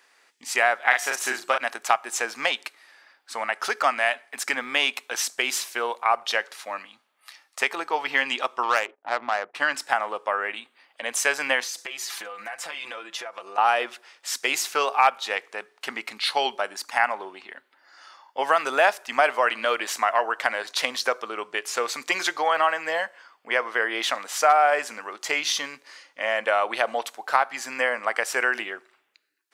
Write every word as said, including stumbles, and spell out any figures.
You see I have access to this button at the top that says make. So when I click on that, it's going to make a space fill object for me. Take a look over here in the upper right. I have my appearance panel up already, and it says in there space fill, and that's how you know that you have a live space fill object that can be controlled by this panel over here. Over on the left, you might have already noticed my artwork kind of changed up a little bit. So some things are going on in there. We have a variation on the size and the rotation, and uh, we have multiple copies in there. And like I said earlier,